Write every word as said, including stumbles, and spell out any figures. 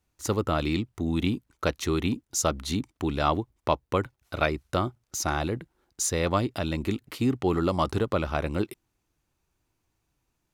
ഉത്സവ താലിയിൽ പൂരി, കച്ചോരി, സബ്ജി, പുലാവ്, പപ്പഡ്, റൈത്ത, സാലഡ്, സേവായ് അല്ലെങ്കിൽ ഖീർ പോലുള്ള മധുരപലഹാരങ്ങൾ